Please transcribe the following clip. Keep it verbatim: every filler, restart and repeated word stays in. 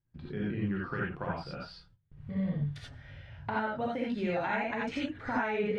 in, in your creative process? Mm. Uh, well, thank you. I, I take pride